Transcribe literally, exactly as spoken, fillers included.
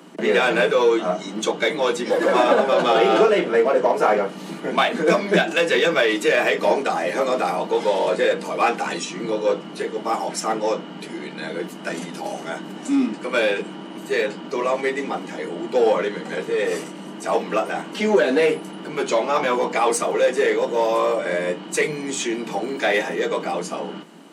時間喺度延續緊我嘅節目㗎嘛，咁啊嘛。你如果你唔嚟，我哋講晒㗎。唔係，今日咧就因為即係喺港大香港大學嗰個即係台灣大選嗰個即係嗰班學生嗰個團啊，佢第二堂啊。嗯。咁誒，即係到後尾啲問題好多啊！你明唔明？即係走唔甩啊 ！Q and A。咁啊撞啱有個教授咧，即係嗰個誒精算統計係一個教授。